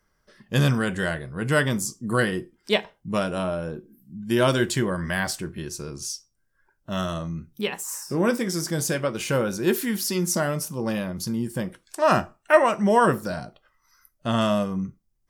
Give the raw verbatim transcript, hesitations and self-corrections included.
And then Red Dragon. Red Dragon's great. Yeah. But uh, the other two are masterpieces. Um, yes. But one of the things I was going to say about the show is if you've seen Silence of the Lambs and you think, huh, I want more of that. Um,